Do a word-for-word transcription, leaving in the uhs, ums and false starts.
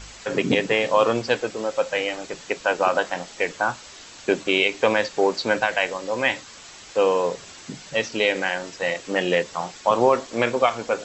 दिखे थे, और उनसे तो तुम्हें पता ही है मैं कित- कितना ज्यादा कनेक्टेड था, क्योंकि एक तो मैं स्पोर्ट्स में था ताइक्वांडो में, तो इसलिए मैं उनसे मिल लेता हूँ, और वो मेरे को काफी पसंद